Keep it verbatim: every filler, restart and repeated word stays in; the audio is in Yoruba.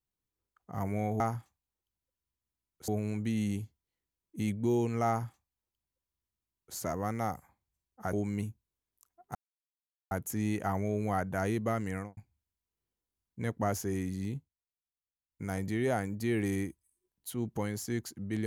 àwọn wá ohun bíi igbó ńlá, savanna, omi àti àwọn ohun àdáyébá mìíràn. Nípasẹ̀ èyí, Nàìjíríà ń jèrè two point six billion